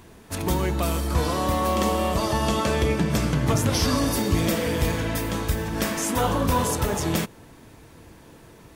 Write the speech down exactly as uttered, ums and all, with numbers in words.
Мой покой возношу тебе, слава Господи.